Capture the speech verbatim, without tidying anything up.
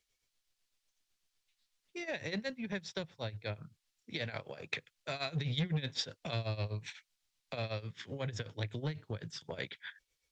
Yeah, and then you have stuff like, um, you know, like uh, the units of of what is it like liquids like